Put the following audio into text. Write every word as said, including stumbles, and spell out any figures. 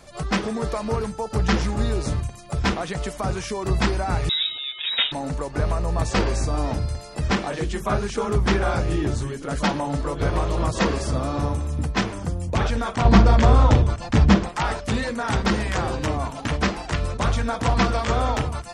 Com muito amor e um pouco de juízo, a gente faz o choro virar riso. Um problema numa solução. A gente faz o choro virar riso e transforma um problema numa solução. Bate na palma da mão, aqui na minha mão. Bate na palma da mão.